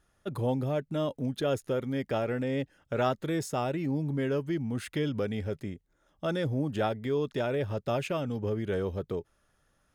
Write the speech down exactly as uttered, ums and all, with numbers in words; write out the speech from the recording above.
ઘોંઘાટના ઊંચા સ્તરને કારણે રાત્રે સારી ઊંઘ મેળવવી મુશ્કેલ બની હતી અને હું જાગ્યો ત્યારે હતાશા અનુભવી રહ્યો હતો.